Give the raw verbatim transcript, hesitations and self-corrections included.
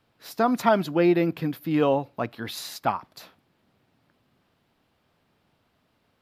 Sometimes waiting can feel like you're stopped.